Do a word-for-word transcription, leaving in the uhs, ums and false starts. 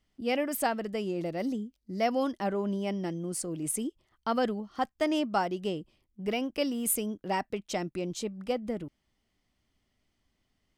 ಎರಡು ಸಾವಿರದ ಏಳರಲ್ಲಿ ಲೆವೊನ್ ಅರೋನಿಯನ್ ನನ್ನು ಸೋಲಿಸಿ, ಅವರು ಹತ್ತನೇ ಬಾರಿಗೆ ಗ್ರೆಂಕೆಲೀಸಿಂಗ್ ರಾಪಿಡ್ ಚಾಂಪಿಯನ್‌ಷಿಪ್ ಗೆದ್ದರು.